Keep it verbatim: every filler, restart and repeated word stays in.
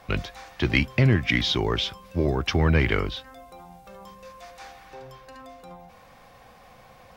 to the energy source for tornadoes.